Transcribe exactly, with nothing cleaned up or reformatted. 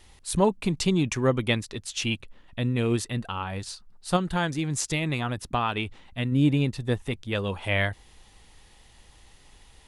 Smoke continued to rub against its cheek and nose and eyes, sometimes even standing on its body and kneading into the thick yellow hair.